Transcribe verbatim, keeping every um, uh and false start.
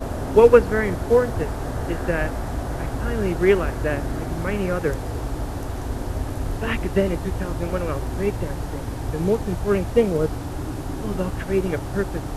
what was very important is that I finally realized that, like many others, back then in two thousand one when I was breakdancing, the most important thing was all about creating a purpose